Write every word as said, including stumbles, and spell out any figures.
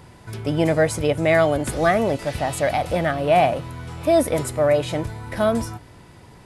The University of Maryland's Langley professor at N I A, his inspiration comes